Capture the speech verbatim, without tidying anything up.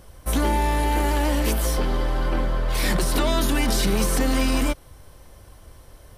The storms we chase are leading